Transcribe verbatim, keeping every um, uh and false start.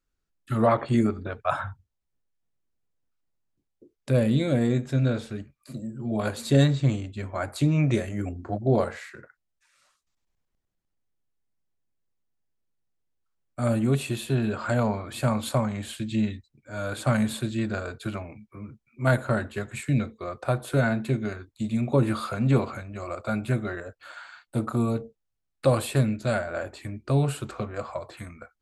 就 Rock You 的，对吧？对，因为真的是，我坚信一句话：经典永不过时。呃，尤其是还有像上一世纪，呃，上一世纪的这种，嗯，迈克尔·杰克逊的歌，他虽然这个已经过去很久很久了，但这个人的歌到现在来听都是特别好听的。